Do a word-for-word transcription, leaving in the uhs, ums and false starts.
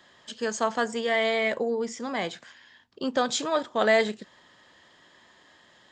que eu só fazia, eh, o ensino médio. Então tinha um outro colégio que